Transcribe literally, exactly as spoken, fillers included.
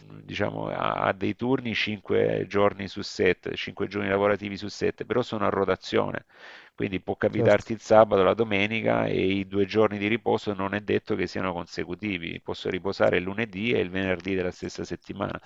diciamo, ha, ha dei turni cinque giorni su sette, cinque giorni lavorativi su sette, però sono a rotazione. Quindi può Certo. capitarti il sabato, la domenica e i due giorni di riposo non è detto che siano consecutivi, posso riposare il lunedì e il venerdì della stessa settimana.